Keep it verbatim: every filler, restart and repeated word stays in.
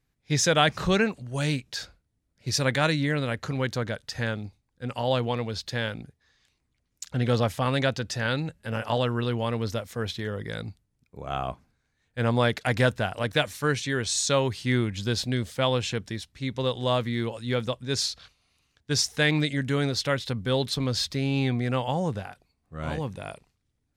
He said, I couldn't wait. He said, I got a year and then I couldn't wait till I got ten. And all I wanted was ten. And he goes, I finally got to ten. And I, all I really wanted was that first year again. Wow. And I'm like, I get that. Like that first year is so huge. This new fellowship, these people that love you. You have the, this, this thing that you're doing that starts to build some esteem, you know, all of that. Right. All of that.